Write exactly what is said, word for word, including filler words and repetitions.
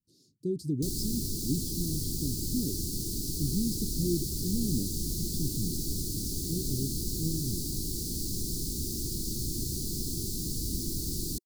Go to the website recharge dot co and use the code LLAMA at checkout. L L A M A.